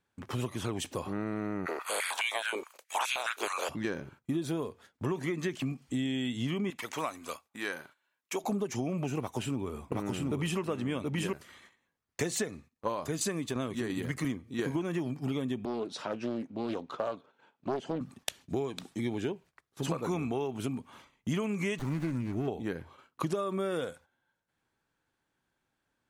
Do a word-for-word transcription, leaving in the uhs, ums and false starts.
부드럽게 살고 싶다. 음. 네, 저희가 좀 오래 살아야 될 거니까. 예. 이래서 물론 그게 이제 김, 이 이름이 백 퍼센트 아닙니다. 예. 조금 더 좋은 모습으로 바꿔 쓰는 거예요. 바꿔 쓰는 음. 그러니까 미술로 따지면 미술 예. 대생, 어. 대생 있잖아요. 예, 예. 밑그림. 예. 그거는 이제 우리가 이제 뭐 사주, 뭐 역학, 뭐 손, 뭐 이게 뭐죠? 손금, 뭐 무슨 뭐 이런 게 정리되는 거고. 예. 그 다음에